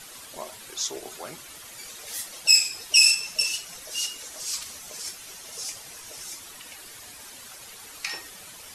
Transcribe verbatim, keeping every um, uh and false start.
Well, it sort of went.